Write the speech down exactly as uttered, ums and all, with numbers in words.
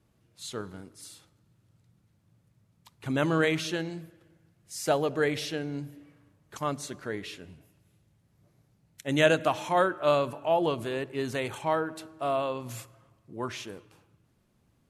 servants. Commemoration, celebration, consecration. And yet at the heart of all of it is a heart of worship.